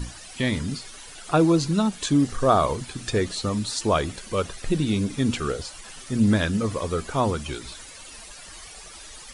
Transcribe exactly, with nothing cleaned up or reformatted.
James. I was not too proud to take some slight but pitying interest in men of other colleges.